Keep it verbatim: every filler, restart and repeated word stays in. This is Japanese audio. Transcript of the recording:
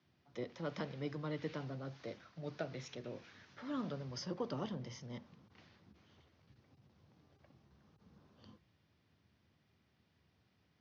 ってただ単に恵まれてたんだなって思ったんですけど、ポーランドでもそういうことあるんですね。